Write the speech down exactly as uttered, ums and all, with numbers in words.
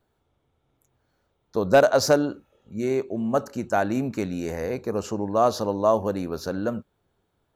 تو دراصل یہ امت کی تعلیم کے لیے ہے کہ رسول اللہ صلی اللہ علیہ وسلم